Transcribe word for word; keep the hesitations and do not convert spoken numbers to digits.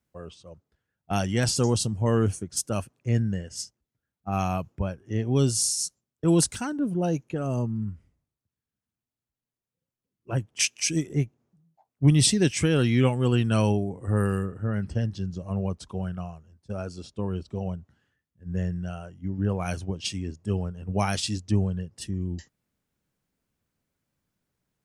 So, uh, yes, there was some horrific stuff in this, uh, but it was it was kind of like um, like it, when you see the trailer, you don't really know her her intentions on what's going on until as the story is going, and then uh, you realize what she is doing and why she's doing it to